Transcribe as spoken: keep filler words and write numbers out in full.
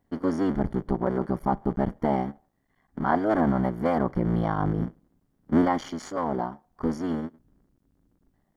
E così per tutto quello che ho fatto per te. Ma allora non è vero che mi ami. Mi lasci sola, così?